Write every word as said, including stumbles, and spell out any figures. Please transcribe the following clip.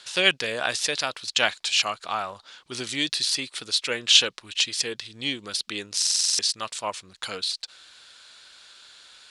The third day I set out with Jack to Shark Isle, with a view to seek for the strange ship which he said he knew must be in space not far from the coast.